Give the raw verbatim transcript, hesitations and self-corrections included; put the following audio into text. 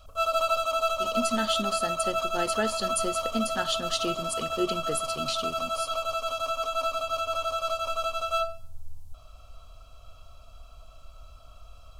The International Centre provides residences for international students, including visiting students.